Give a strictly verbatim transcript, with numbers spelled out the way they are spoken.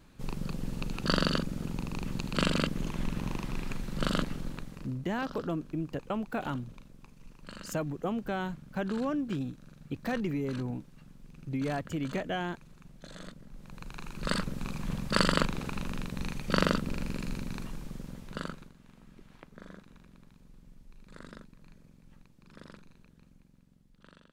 Da ko ɗom ɓimta ɗomka am sabu ɗomka kadu wondi e kadi weelo du yatiri gaɗa